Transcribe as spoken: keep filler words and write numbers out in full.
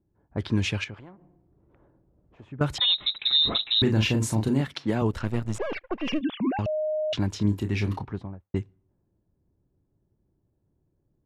à qui ne cherche rien. Je suis parti d'un chêne centenaire qui a, au travers des l'intimité des jeunes couples enlacés.